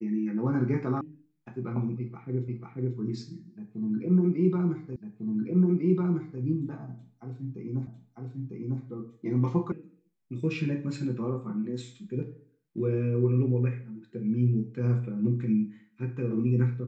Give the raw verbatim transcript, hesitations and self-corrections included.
يعني لو انا رجعت العب هتبقى يبقى حاجه يبقى حاجه كويسه يعني. لكن الام ام اي بقى محتاج لكن الام ام اي بقى محتاجين بقى، عارف انت ايه نحضر عارف انت ايه نحضر يعني بفكر نخش هناك مثلا نتعرف على الناس وكده، و- ونقول لهم والله احنا مهتمين وبتاع، فممكن حتى لو نيجي نحضر